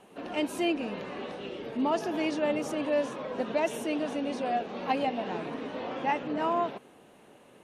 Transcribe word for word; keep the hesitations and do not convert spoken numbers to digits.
And singing. Most of the Israeli singers, the best singers in Israel, are Yemenite. That no